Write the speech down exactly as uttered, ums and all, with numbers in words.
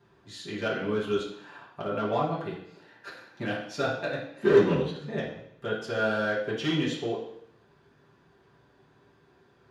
His exact words was, "I don't know why I'm up here." You know, so very modest. Yeah, but uh, the junior sport